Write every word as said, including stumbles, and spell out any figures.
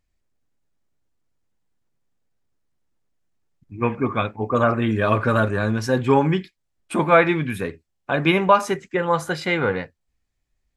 Yok yok abi, o kadar değil ya, o kadar değil. Yani mesela John Wick çok ayrı bir düzey. Hani benim bahsettiklerim aslında şey böyle.